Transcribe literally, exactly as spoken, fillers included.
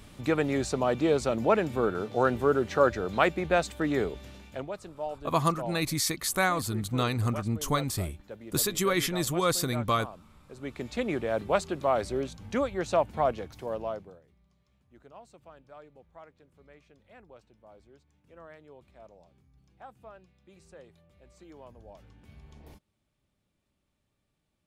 given you some ideas on what inverter or inverter charger might be best for you. And what's involved in of one hundred eighty-six thousand nine hundred twenty. The situation is worsening by as we continue to add West Advisors do-it-yourself projects to our library. You can also find valuable product information and West Advisors in our annual catalog. Have fun, be safe, and see you on the water.